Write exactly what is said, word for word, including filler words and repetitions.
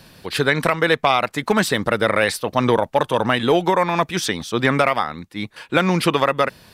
C'è da entrambe le parti, come sempre del resto, quando un rapporto ormai logoro non ha più senso di andare avanti. L'annuncio dovrebbe